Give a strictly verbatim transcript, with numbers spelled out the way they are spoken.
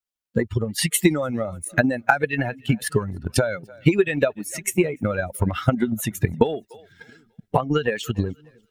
They put on sixty-nine runs, and then Aberdeen had to keep scoring with the tail. He would end up with sixty-eight not out from one hundred sixteen balls. Bangladesh would live